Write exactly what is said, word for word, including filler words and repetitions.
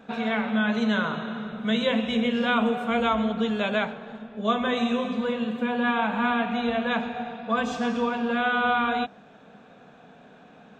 أعمالنا من يهده الله فلا مضل له ومن يضلل فلا هادي له وأشهد أن لا